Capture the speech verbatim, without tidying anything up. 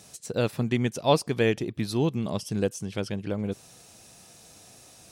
äh, von dem jetzt ausgewählte Episoden aus den letzten, ich weiß gar nicht, wie lange das